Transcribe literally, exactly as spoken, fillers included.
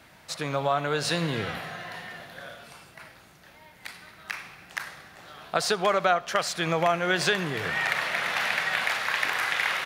trusting the one who is in you. I said, what about trusting the one who is in you?